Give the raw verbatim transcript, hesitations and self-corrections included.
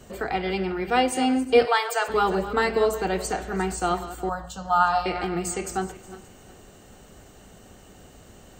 for editing and revising. It lines up well with my goals that I've set for myself for July and my six month